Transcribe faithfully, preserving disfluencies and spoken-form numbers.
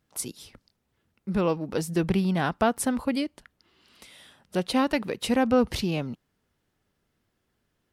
cích. Bylo vůbec dobrý nápad sem chodit? Začátek večera byl příjemný.